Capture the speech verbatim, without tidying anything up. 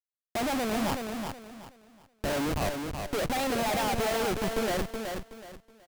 王教授您好。呃，你好，你好。对，欢迎您来到 B O A 新人。